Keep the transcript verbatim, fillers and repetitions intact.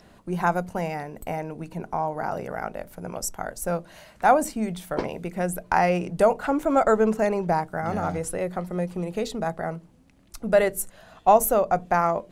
we have a plan and we can all rally around it for the most part. So that was huge for me because I don't come from an urban planning background, yeah. obviously. I come from a communication background. But it's also about